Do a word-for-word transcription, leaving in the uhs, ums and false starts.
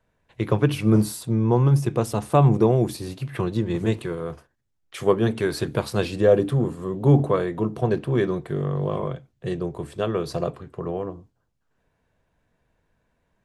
Et qu'en fait, je me demande même si c'est pas sa femme ou d'un ou ses équipes qui ont dit, mais mec, euh, tu vois bien que c'est le personnage idéal et tout, veux- go quoi, et go le prendre et tout. Et donc, euh, ouais, ouais. Et donc au final, ça l'a pris pour le rôle.